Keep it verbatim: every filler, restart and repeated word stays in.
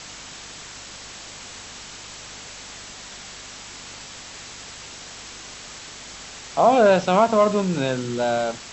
اه سمعت برضو ان